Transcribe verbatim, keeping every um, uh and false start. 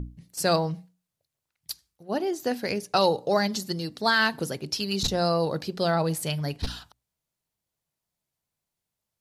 So what is the phrase? Oh, Orange is the New Black was like a T V show, or people are always saying like,